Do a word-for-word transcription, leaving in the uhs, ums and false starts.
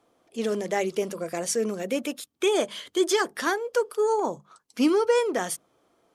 いろんな代理店とかからそういうのが出てきて、でじゃあ監督をヴィム・ヴェンダース